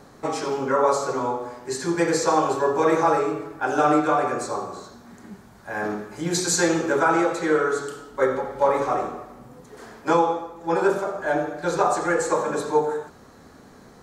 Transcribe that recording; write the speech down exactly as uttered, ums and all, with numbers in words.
tune there was to know. His two biggest songs were Buddy Holly and Lonnie Donegan songs. Um, he used to sing The Valley of Tears by B Buddy Holly. Now, one of the um, there's lots of great stuff in this book.